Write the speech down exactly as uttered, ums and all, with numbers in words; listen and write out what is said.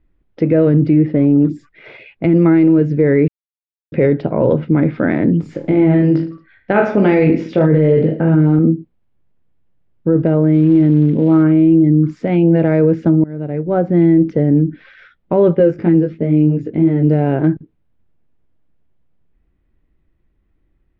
to go and do things. And mine was very compared to all of my friends. And that's when I started um, rebelling and lying and saying that I was somewhere that I wasn't, and all of those kinds of things. And uh,